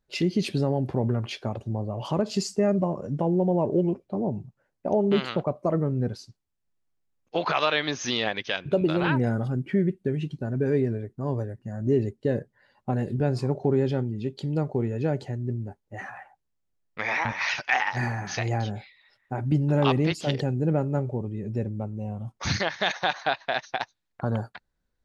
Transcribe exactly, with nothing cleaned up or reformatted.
Şey hiçbir zaman problem çıkartılmaz abi. Haraç isteyen da- dallamalar olur, tamam mı? Ya onda Hı iki hı. tokatlar gönderirsin. O kadar eminsin yani Tabii kendinden canım, ha? yani hani tüy bit demiş, iki tane bebe gelecek, ne yapacak yani, diyecek ki hani ben seni koruyacağım diyecek. Kimden koruyacağı? Kendimden. Ya, ya, Sek. yani ya bin lira Abi vereyim, sen peki. kendini benden koru diye derim ben de yani. Hani